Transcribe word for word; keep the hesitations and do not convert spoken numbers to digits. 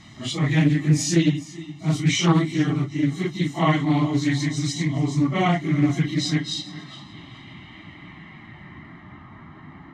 So again, you can see, as we show it here, that the fifty-five model is these existing holes in the back, and then the fifty-six